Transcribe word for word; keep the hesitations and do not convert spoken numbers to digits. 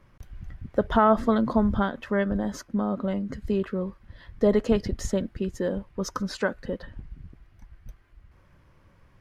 The powerful and compact Romanesque Magdalene Cathedral, dedicated to Saint Peter, was constructed.